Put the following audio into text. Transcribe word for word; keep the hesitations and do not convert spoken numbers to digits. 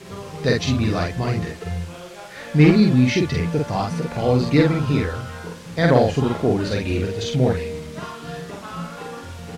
that ye be like-minded. Maybe we should take the thoughts that Paul is giving here, and also the quote as I gave it this morning.